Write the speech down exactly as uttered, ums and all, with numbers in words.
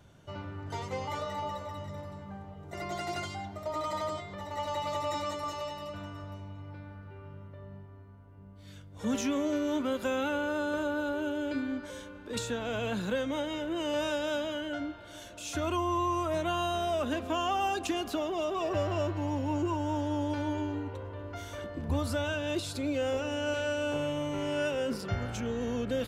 هجوم غم به شهر من، شروع راه پاک تو بود. گذشتی از وجود